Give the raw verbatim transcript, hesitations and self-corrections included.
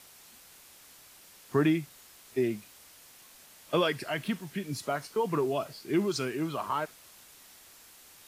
Pretty big. I like I keep repeating spectacle, but it was. It was a it was a high